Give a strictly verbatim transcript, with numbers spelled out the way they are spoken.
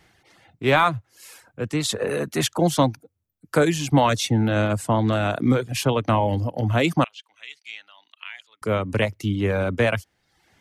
Ja, het is, het is constant keuzes maken uh, van uh, zal ik nou om, omheen, maar als ik omheen ga dan eigenlijk uh, brekt die uh, berg